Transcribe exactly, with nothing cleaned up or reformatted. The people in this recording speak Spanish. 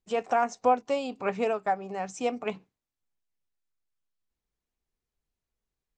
cualquier transporte y prefiero caminar siempre.